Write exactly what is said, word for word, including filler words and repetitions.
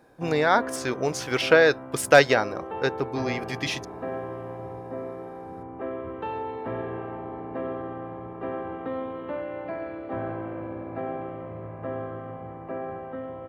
акции он совершает постоянно. Это было и в две тысячи